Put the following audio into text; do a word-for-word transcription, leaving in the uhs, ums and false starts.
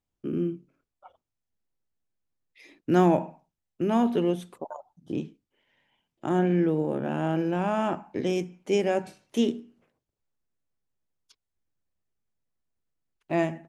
Mm. No, no, te lo scordi. Allora, la lettera T. Eh.